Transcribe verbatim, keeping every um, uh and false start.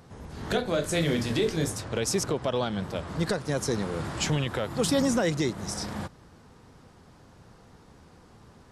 Как вы оцениваете деятельность российского парламента? Никак не оцениваю. Почему никак? Потому что я не знаю их деятельность.